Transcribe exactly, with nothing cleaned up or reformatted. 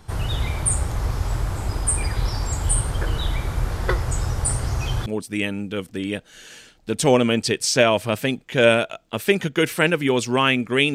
Towards the end of the uh, the tournament itself, I think uh, I think a good friend of yours, Ryan Green,